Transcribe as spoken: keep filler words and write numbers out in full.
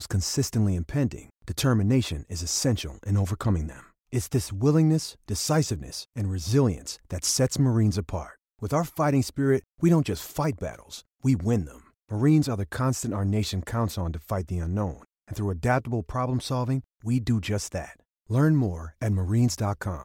consistently impending, determination is essential in overcoming them. It's this willingness, decisiveness, and resilience that sets Marines apart. With our fighting spirit, we don't just fight battles, we win them. Marines are the constant our nation counts on to fight the unknown. And through adaptable problem solving, we do just that. Learn more at marines dot com.